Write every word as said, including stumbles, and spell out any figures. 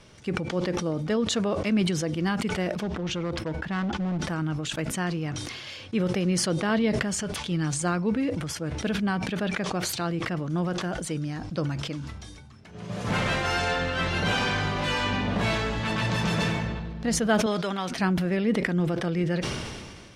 Ке по потекло од Делчево е меѓу загинатите во пожарот во Кран Монтана во Швајцарија. И во тенисот Дарија Касаткина загуби во својот прв надпревар како австралика во новата земја домакин. Председателот Доналд Трамп вели дека новата лидер